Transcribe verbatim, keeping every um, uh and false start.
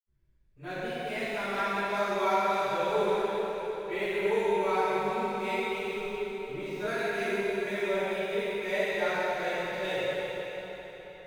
नदीकेँ सामान्यतः वा तऽ जलोढ़, पेड़ोग वा दुनू के किछु मिश्रण के रूपमे वर्गीकृत कयल जा सकैत छै।